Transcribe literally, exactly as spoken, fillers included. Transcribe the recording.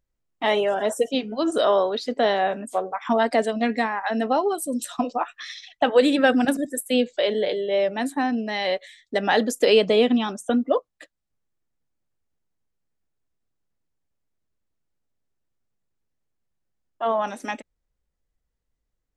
ايوه الصيف يبوظ اه والشتاء نصلح وهكذا ونرجع نبوظ ونصلح. طب قولي لي بقى بمناسبة الصيف ال ال مثلا آه، لما البس طاقية ده يغني عن الصن بلوك؟ اه انا سمعت.